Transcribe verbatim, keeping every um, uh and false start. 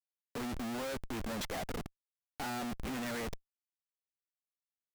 or you can work with venture capital um, in an area